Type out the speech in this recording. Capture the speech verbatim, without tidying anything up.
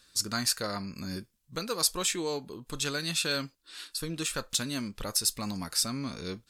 z Gdańska. Będę Was prosił o podzielenie się swoim doświadczeniem pracy z Planomaxem.